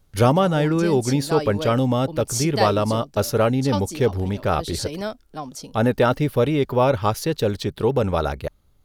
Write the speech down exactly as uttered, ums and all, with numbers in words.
રામાનાયડુએ ઓગણીસો પંચાણુંમાં તકદીરવાલામાં અસરાનીને મુખ્ય ભૂમિકા આપી હતી અને ત્યાંથી ફરી એકવાર હાસ્ય ચલચિત્રો બનવા લાગ્યા.